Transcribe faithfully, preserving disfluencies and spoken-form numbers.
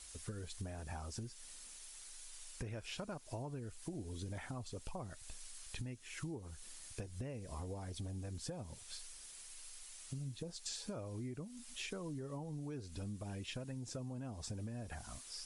the first madhouses, they have shut up all their fools in a house apart, to make sure that they are wise men themselves. And just so, you don't show your own wisdom by shutting someone else in a madhouse.